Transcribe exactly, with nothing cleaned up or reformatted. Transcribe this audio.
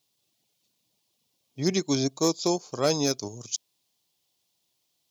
юрий кузнецов раннее творчество